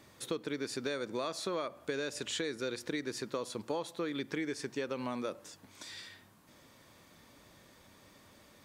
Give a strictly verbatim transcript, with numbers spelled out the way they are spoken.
sto trideset devet glasova, pedeset šest zarez trideset osam posto ili trideset jedan mandat.